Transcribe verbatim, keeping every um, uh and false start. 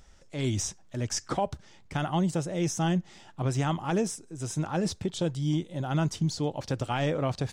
Ace. Alex Cobb kann auch nicht das Ace sein, aber sie haben alles, das sind alles Pitcher, die in anderen Teams so auf der drei oder auf der